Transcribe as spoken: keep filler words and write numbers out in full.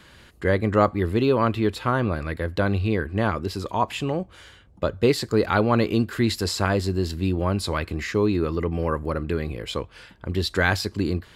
Drag and drop your video onto your timeline like I've done here. Now, this is optional, but basically I want to increase the size of this V one so I can show you a little more of what I'm doing here. So I'm just drastically in